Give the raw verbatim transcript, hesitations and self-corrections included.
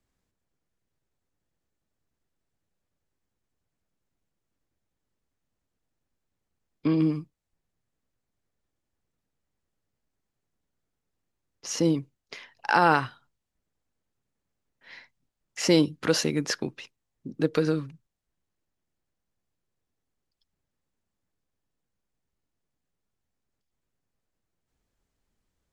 Uhum. Sim. Ah, sim, prossiga, desculpe. Depois eu.